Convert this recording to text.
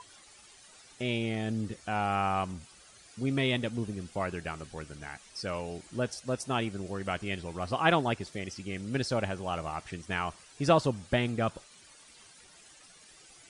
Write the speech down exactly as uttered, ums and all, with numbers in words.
and um, we may end up moving him farther down the board than that. So let's let's not even worry about D'Angelo Russell. I don't like his fantasy game. Minnesota has a lot of options now. He's also banged up